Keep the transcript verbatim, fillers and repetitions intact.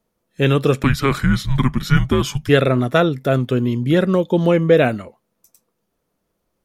En otros paisajes representa su tierra natal tanto en invierno como en verano.